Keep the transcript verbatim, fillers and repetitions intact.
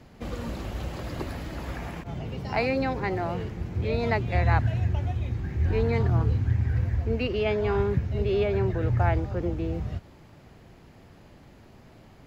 Ayun yung ano, yun yung nag-erupt. Yun yun oh. Hindi iyan yung hindi iyan yung bulkan, kundi